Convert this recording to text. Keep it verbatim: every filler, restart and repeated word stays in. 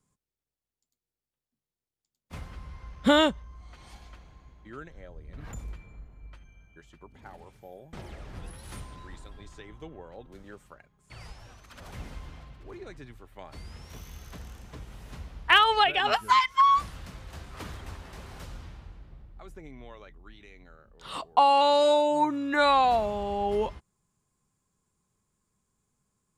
Huh? You're an alien. You're super powerful. You recently saved the world with your friends. What do you like to do for fun? Oh my god, what's that? I was thinking more like reading or... or, or oh no!